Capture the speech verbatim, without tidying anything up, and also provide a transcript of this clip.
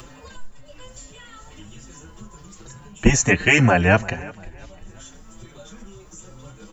песня хэй малявка